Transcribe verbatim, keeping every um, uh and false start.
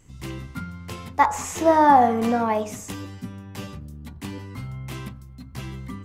That's so nice.